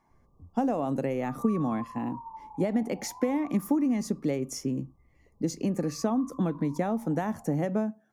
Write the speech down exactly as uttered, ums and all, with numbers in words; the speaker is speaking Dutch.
Hallo Andrea, goedemorgen. Jij bent expert in voeding en suppletie. Dus interessant om het met jou vandaag te hebben